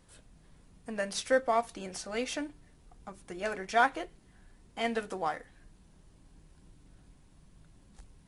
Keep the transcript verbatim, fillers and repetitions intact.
and then strip off the insulation of the outer jacket and of the wire.